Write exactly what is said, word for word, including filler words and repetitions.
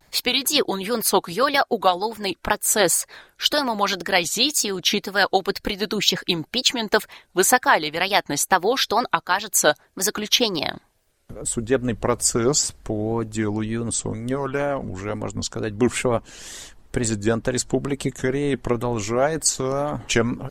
Впереди у Ньюн Сок Йоля уголовный процесс. Что ему может грозить, и, учитывая опыт предыдущих импичментов, высока ли вероятность того, что он окажется в заключении? Судебный процесс по делу Юн Сок Йоля, уже, можно сказать, бывшего президента Республики Кореи, продолжается. Чем